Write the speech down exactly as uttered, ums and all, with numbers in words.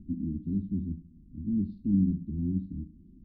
So this was a, a very standard device. And